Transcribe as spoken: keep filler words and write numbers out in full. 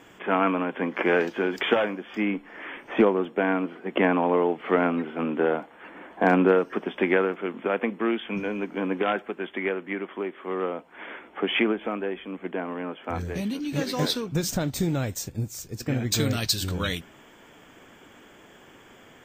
time, and I think uh, it's exciting to see see all those bands again, all our old friends, and uh, and uh, put this together. For, I think Bruce and, and, the, and the guys put this together beautifully for uh, for Sheila's Foundation, for Dan Marino's Foundation. And didn't you guys also this time two nights? And it's it's going to yeah, be great. Two nights is great.